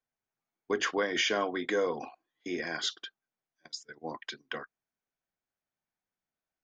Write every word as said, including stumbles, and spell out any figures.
"Which way shall we go?" he asked, as they walked in darkness.